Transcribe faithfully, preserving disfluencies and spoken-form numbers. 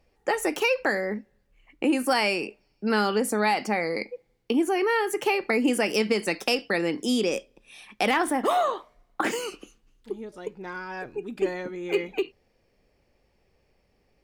that's a caper. And he's like, no, this is a rat turd. And he's like, no, it's a caper. He's like, if it's a caper, then eat it. And I was like, oh. He was like, nah, we good over here.